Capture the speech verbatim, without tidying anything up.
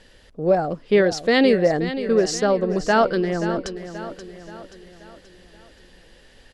Well, here is Fanny then, who is seldom without an ailment.